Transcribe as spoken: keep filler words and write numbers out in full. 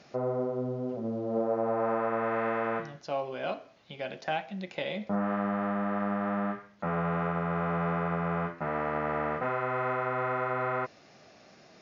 That's all the way up. You got attack and decay.